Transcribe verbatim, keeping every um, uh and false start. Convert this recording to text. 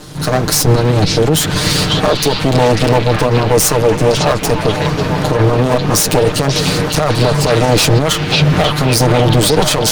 kalan kısımlarını yaşıyoruz. Altyapıyla ilgili burada Nabasa ve diğer altyapı kurumlarının yapması gereken tadilatlar, değişimler arkamızda gördüğü üzere çalışıyoruz.